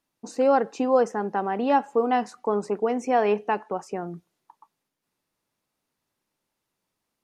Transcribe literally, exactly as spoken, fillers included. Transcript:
El Museo Archivo de Santa María fue una consecuencia de esta actuación.